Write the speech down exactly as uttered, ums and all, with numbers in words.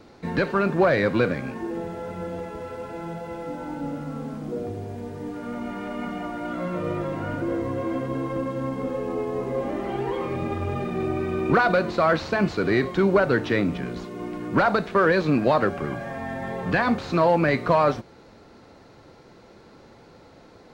different way of living. Rabbits are sensitive to weather changes. Rabbit fur isn't waterproof. Damp snow may cause